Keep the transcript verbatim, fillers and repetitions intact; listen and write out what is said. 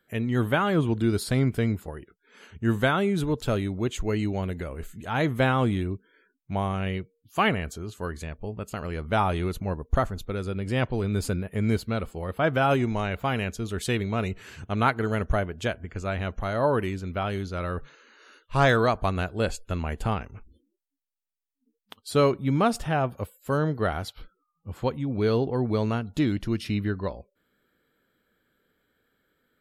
And your values will do the same thing for you. Your values will tell you which way you want to go. If I value my finances, for example, that's not really a value, it's more of a preference, but as an example in this in this metaphor, if I value my finances or saving money, I'm not going to rent a private jet because I have priorities and values that are higher up on that list than my time. So you must have a firm grasp of what you will or will not do to achieve your goal.